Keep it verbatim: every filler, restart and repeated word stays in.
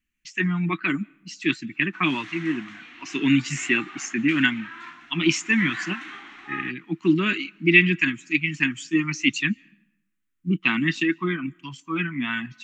İstemiyorum bakarım. İstiyorsa bir kere kahvaltıyı veririm. Yani. Aslında onun hissiyat istediği önemli. Ama istemiyorsa e, okulda birinci teneffüste, ikinci teneffüste yemesi için bir tane şey koyarım, tost koyarım yani.